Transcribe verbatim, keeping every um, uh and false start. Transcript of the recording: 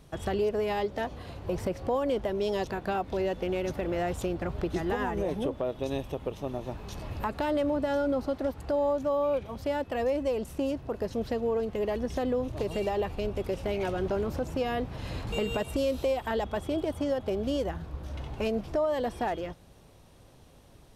Al salir de alta, eh, se expone también a que acá pueda tener enfermedades intrahospitalarias. ¿Y cómo han hecho, ¿no?, para tener a estas personas acá? Acá le hemos dado nosotros todo, o sea, a través del S I D, porque es un seguro integral de salud que uh-huh. se da a la gente que está en abandono social. El paciente, a la paciente ha sido atendida en todas las áreas.